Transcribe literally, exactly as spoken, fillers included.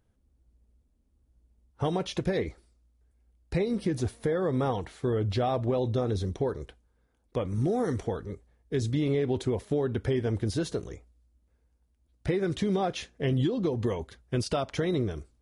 How much to pay? Paying kids a fair amount for a job well done is important, but more important is being able to afford to pay them consistently. Pay them too much and you'll go broke and stop training them,